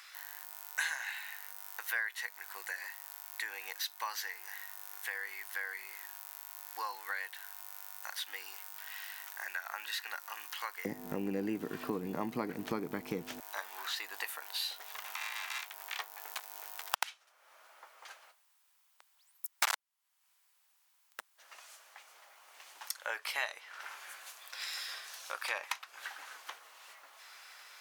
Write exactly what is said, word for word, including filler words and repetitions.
A very technical there, doing its buzzing, very, very well read. That's me. And uh, I'm just going to unplug it. I'm going to leave it recording, unplug it and plug it back in. And we'll see the difference. Okay. Okay.